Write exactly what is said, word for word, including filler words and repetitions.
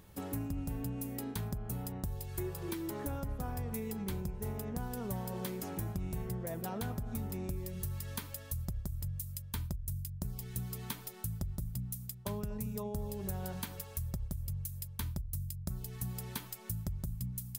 If you confide in me, then I'll always be here, and I love you, dear. Oh, Leona.